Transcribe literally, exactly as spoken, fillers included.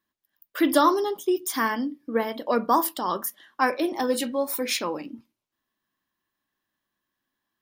Predominantly tan, red, or buff dogs are ineligible for showing.